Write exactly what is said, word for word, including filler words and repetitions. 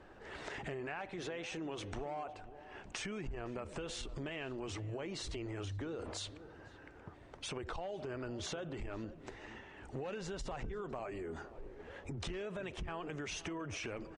And an accusation was brought to him that this man was wasting his goods. So he called him and said to him, "What is this I hear about you? Give an account of your stewardship,